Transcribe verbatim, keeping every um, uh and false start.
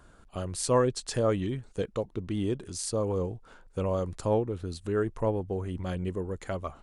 I am sorry to tell you that Doctor Beard is so ill that I am told it is very probable he may never recover.